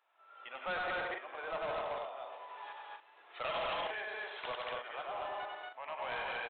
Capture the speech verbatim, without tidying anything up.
Y nos va a decir el nombre de la boda. ¿Será para ustedes? ¿Bueno, pues